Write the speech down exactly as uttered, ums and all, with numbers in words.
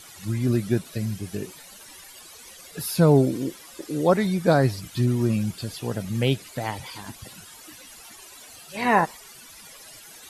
really good thing to do. So what are you guys doing to sort of make that happen? Yeah.